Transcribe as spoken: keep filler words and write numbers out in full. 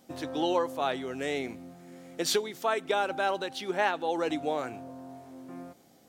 to glorify your name. And so we fight, God, a battle that you have already won.